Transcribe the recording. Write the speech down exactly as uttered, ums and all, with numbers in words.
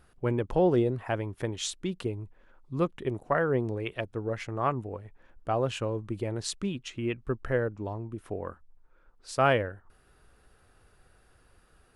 When Napoleon, having finished speaking, looked inquiringly at the Russian envoy, Balashov began a speech he had prepared long before. "Sire,